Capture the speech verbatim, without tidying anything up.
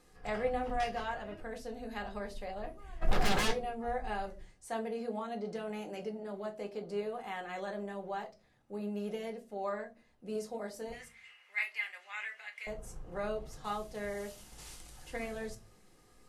Every number I got of a person who had a horse trailer, every number of somebody who wanted to donate and they didn't know what they could do, and I let them know what we needed for these horses, right down to water buckets, ropes, halters, trailers.